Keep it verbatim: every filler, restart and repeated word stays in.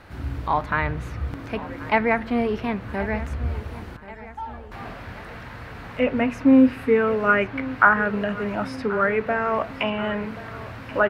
all times. Take every opportunity you can. No regrets. It makes me feel like I have nothing else to worry about, and like